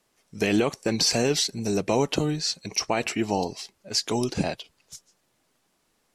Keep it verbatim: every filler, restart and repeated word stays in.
They locked themselves in their laboratories and tried to evolve, as Gould had.